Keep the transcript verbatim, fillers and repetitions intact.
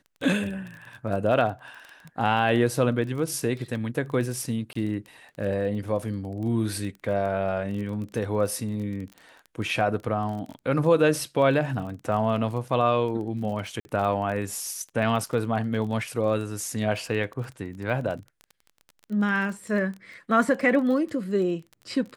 Vai adorar. Ah, e eu só lembrei de você, que tem muita coisa assim que é, envolve música e um terror assim puxado pra um. Eu não vou dar spoiler, não, então eu não vou falar o, o monstro e tal, mas tem umas coisas mais meio monstruosas assim, eu acho que você ia curtir, de verdade. Massa. Nossa, eu quero muito ver. Tipo,